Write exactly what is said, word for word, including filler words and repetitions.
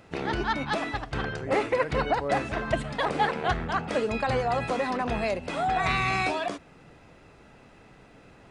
Yo nunca le he llevado flores a una mujer.